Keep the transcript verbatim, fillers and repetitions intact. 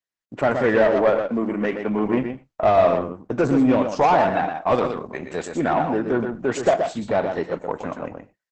I'm trying to figure out what movie to make the movie. Uh, it doesn't mean you don't try on that other movie. Just, you know, there, there, there's steps you've got to take, unfortunately.